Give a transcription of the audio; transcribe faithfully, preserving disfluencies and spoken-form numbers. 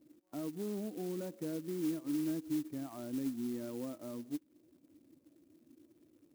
أبوء لك بنعمتك علي وأبوء